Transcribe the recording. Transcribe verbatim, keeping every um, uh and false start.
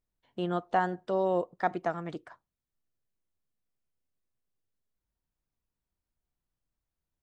y no tanto Capitán América.